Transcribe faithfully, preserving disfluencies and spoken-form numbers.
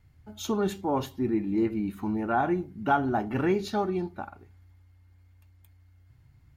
Sono esposti rilievi funerari dalla Grecia orientale.